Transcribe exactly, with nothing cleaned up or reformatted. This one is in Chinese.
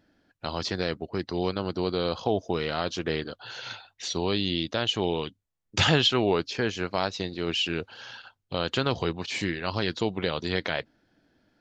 然后现在也不会多那么多的后悔啊之类的。所以，但是我，但是我确实发现就是，呃，真的回不去，然后也做不了这些改